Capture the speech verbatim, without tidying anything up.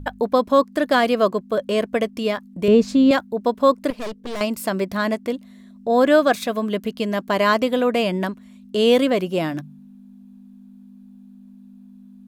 ഉപഭോക്തൃകാര്യ വകുപ്പ് ഏർപ്പെടുത്തിയ ദേശീയ ഉപഭോക്തൃ ഹെൽപ്പ് ലൈൻ സംവിധാനത്തിൽ ഓരോ വർഷവും ലഭിക്കുന്ന പരാതികളുടെ എണ്ണം ഏറിവരികയാണ്.